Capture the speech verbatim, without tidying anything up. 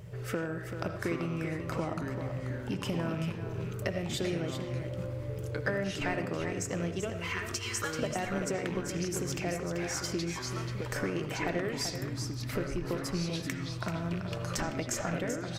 for upgrading your club. You can um, eventually like earn categories, and like you don't have to use them, but admins are able to use those categories to create headers for people to make um, topics under.